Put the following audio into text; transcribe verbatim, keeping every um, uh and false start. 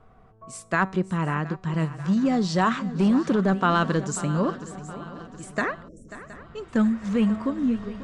Está preparado para viajar dentro da palavra do Senhor? Está? Então vem comigo.